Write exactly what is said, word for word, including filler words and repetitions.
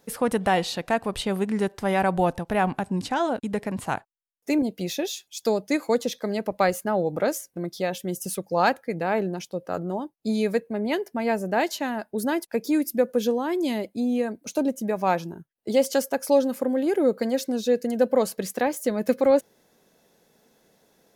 исходит дальше? Как вообще выглядит твоя работа? Прям от начала и до конца. Ты мне пишешь, что ты хочешь ко мне попасть на образ, на макияж вместе с укладкой, да, или на что-то одно. И в этот момент моя задача узнать, какие у тебя пожелания и что для тебя важно. Я сейчас так сложно формулирую, конечно же, это не допрос с пристрастием, это просто